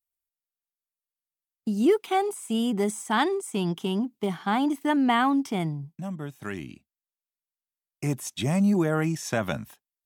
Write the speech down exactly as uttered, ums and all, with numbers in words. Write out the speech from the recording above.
You can see the sun sinking behind the mountain. Number three. It's January seventh.